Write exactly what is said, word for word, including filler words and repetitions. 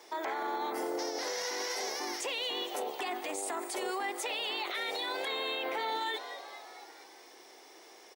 along. T, get this off to a T, and you'll make